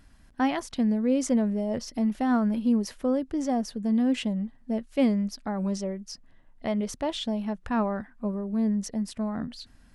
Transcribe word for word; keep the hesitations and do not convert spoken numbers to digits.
I asked him the reason of this, and found that he was fully possessed with the notion that Finns are wizards, and especially have power over winds and storms.